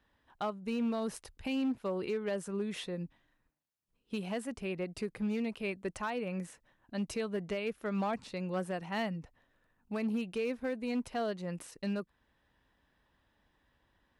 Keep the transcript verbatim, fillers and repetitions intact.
of the most painful irresolution. He hesitated to communicate the tidings until the day for marching was at hand, when he gave her the intelligence in the